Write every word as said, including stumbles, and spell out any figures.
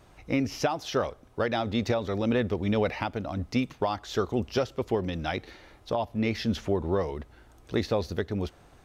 In South Charlotte, right now details are limited, but we know what happened on Deep Rock Circle just before midnight. It's off Nations Ford Road. Police tell us the victim was